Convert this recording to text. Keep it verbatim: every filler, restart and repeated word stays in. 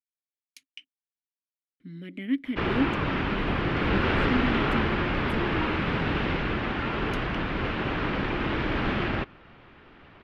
Madaraka yote